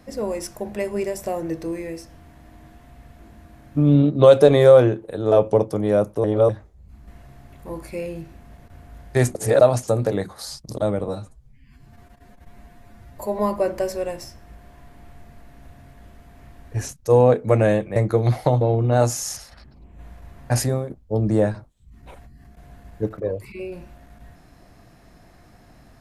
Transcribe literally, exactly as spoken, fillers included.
¿O es complejo ir hasta donde tú vives? Mm, No he tenido el- la oportunidad todavía. Ok. Sí, sí, era bastante lejos, la verdad. ¿Cómo a cuántas horas? Estoy, bueno, en, en como unas, casi un, un día, yo creo. Ok.